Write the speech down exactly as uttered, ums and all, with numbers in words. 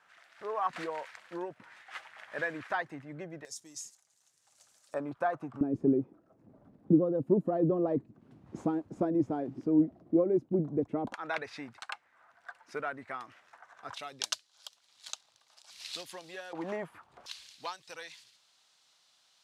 roll up your rope, and then you tighten it. You give it the space, and you tighten it nicely. Because the fruit flies don't like sunny side, so you always put the trap under the shade so that you can attract them. So from here we leave one tray